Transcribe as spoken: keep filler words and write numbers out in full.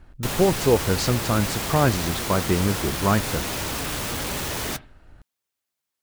The poor talker sometimes surprises us by being a good writer.